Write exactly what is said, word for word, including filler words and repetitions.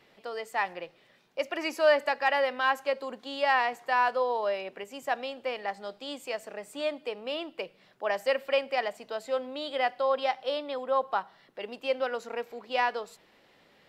de sangre. Es preciso destacar además que Turquía ha estado eh, precisamente en las noticias recientemente por hacer frente a la situación migratoria en Europa, permitiendo a los refugiados